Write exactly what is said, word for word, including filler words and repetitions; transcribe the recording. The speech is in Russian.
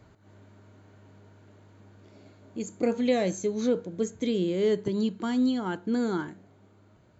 исправляйся уже побыстрее это непонятно